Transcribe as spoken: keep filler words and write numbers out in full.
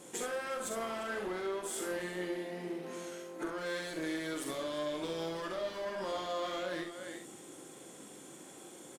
As I will sing, great is the Lord our might.